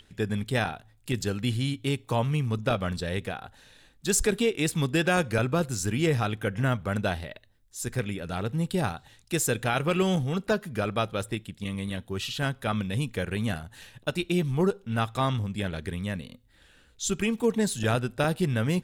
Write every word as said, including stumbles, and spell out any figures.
ਤੇ ਦਿਨ ਕਿਹਾ ਕਿ ਜਲਦੀ ਹੀ ਇਹ ਕੌਮੀ ਮੁੱਦਾ ਬਣ ਜਾਏਗਾ, ਜਿਸ ਕਰਕੇ ਇਸ ਮੁੱਦੇ ਦਾ ਗੱਲਬਾਤ ਜ਼ਰੀਏ ਹੱਲ ਕੱਢਣਾ ਬਣਦਾ ਹੈ। ਸਿਖਰਲੀ ਅਦਾਲਤ ਨੇ ਕਿਹਾ ਕਿ ਸਰਕਾਰ ਵੱਲੋਂ ਹੁਣ ਤੱਕ ਗੱਲਬਾਤ ਵਾਸਤੇ ਕੀਤੀਆਂ ਗਈਆਂ ਕੋਸ਼ਿਸ਼ਾਂ ਕੰਮ ਨਹੀਂ ਕਰ ਰਹੀਆਂ ਅਤੇ ਇਹ ਮੁੜ ਨਾਕਾਮ ਹੁੰਦੀਆਂ ਲੱਗ ਰਹੀਆਂ ਨੇ। ਸੁਪਰੀਮ ਕੋਰਟ ਨੇ ਸੁਝਾਅ ਦਿੱਤਾ ਕਿ ਨਵੇਂ